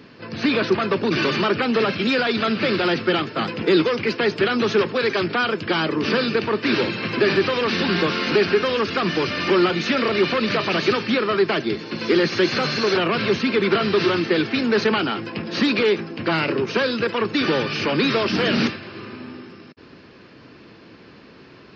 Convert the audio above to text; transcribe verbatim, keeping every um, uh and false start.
Siga sumando puntos, marcando la quiniela y mantenga la esperanza. El gol que está esperando se lo puede cantar Carrusel Deportivo. Desde todos los puntos, desde todos los campos, con la visión radiofónica para que no pierda detalle. El espectáculo de la radio sigue vibrando durante el fin de semana. Sigue Carrusel Deportivo, Sonido Ser.